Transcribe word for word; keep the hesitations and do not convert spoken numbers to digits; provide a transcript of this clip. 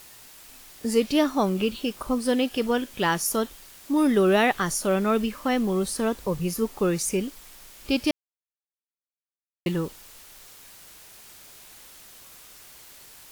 যেতিয়া সংগীত শিক্ষকজনে কেৱল ক্লাছত মোৰ ল'ৰাৰ আচৰণৰ বিষয়ে মোৰ ওচৰত অভিযোগ কৰিছিল তেতিয়া মই